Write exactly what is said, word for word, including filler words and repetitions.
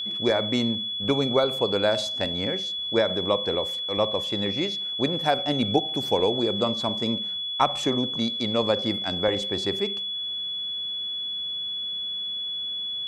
We have been doing well for the last ten years. We have developed a lot, of, a lot of synergies. We didn't have any book to follow. We have done something absolutely innovative and very specific.